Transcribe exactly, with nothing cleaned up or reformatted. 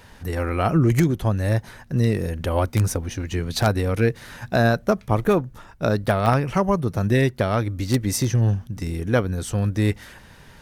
되어라 루주고 돈에 아니 자와팅 사부슈지 차되어래 딱 바로 자가 하고도 단데 자가 비제비 시중디 레베네 손디